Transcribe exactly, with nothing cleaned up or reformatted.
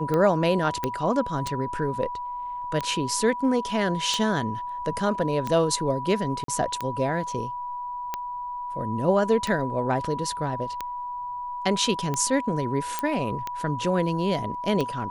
girl may not be called upon to reprove it, but she certainly can shun the company of those who are given to such vulgarity, for no other term will rightly describe it, and she can certainly refrain from joining in any conversation.